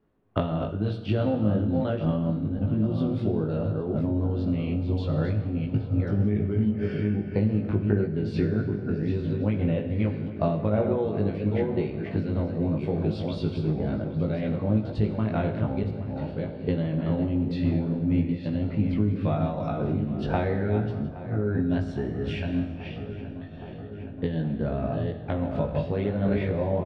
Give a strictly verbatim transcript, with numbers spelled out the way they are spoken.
Uh, this gentleman, um, he lives in Florida, I don't know his name, I'm sorry, here. And he prepared this here, he's winging it, uh, but I will in a future date, because I don't want to focus specifically on it, but I am going to take my iPhone, and I'm going to make an M P three file out of the entire message. And uh, I don't know if I'll play it on the show.